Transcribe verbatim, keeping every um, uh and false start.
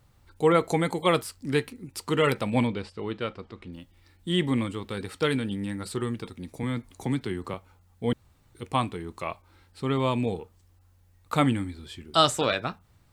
これは米粉からつで作られたものですって置いてあった時に、イーブンの状態でふたりの人間がそれを見た時に 米, 米というかパンというか、それはもう神のみぞ知る。あ、そうやな。